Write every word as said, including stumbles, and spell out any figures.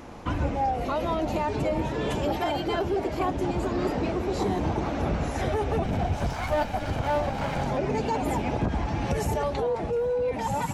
Come on, Captain. Anybody know who the captain is on this beautiful ship? Look at the captain. We're so long.